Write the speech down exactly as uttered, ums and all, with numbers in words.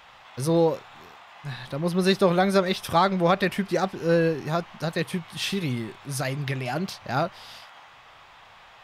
Also, da muss man sich doch langsam echt fragen, wo hat der Typ die ab, äh, hat, hat der Typ Schiri sein gelernt, ja?